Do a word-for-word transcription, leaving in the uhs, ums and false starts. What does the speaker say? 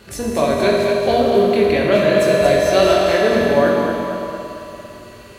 संपादक और उनके कैमरामैन सत्ताईस साल एडम वॉर्ड